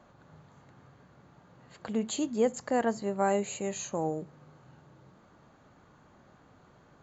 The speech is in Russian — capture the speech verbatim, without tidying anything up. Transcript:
включи детское развивающее шоу